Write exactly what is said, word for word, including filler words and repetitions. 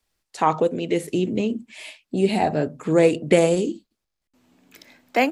talk with me this evening. You have a great day.